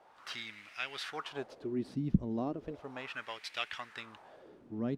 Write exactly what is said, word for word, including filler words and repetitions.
team. I was fortunate to receive a lot of information about duck hunting right